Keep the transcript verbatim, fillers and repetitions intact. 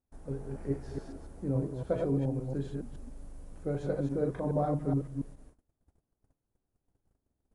It's, you know, special moments, this first, second, third combine from